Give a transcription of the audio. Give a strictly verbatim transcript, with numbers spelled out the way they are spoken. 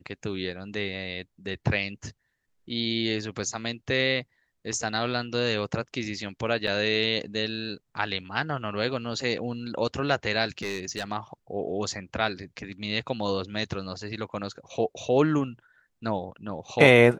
que tuvieron de, de Trent y eh, supuestamente están hablando de otra adquisición por allá de, del alemán o noruego, no sé, un otro lateral que se llama o, o central, que mide como dos metros, no sé si lo conozco, Ho- Holund, no, no, Ho- Eh,